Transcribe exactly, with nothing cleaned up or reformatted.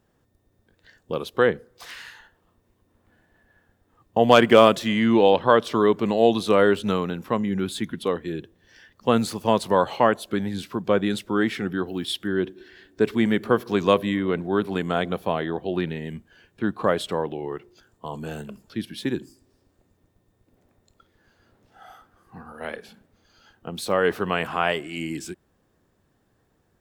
Let us pray. Almighty God, to you all hearts are open, all desires known, and from you no secrets are hid. Cleanse the thoughts of our hearts by the inspiration of your Holy Spirit, that we may perfectly love you and worthily magnify your holy name, through Christ our Lord. Amen. Please be seated. All right. I'm sorry for my high E's.